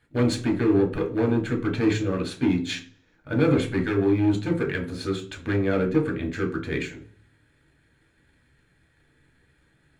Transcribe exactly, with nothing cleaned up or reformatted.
One speaker will put one interpretation on a speech. Another speaker will use different emphasis to bring out a different interpretation.